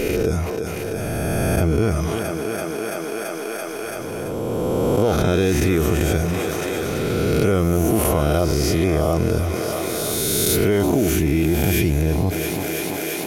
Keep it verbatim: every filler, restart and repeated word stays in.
Det är tre fyrtiofem. Drömmen fortfarande alldeles levande. Rök ofrivilligt med fingret mot